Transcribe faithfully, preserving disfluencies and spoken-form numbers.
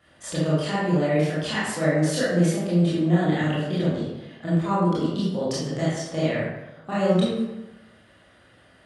The vocabulary for cat swearing is certainly second to none out of Italy, and probably equal to the best there, while do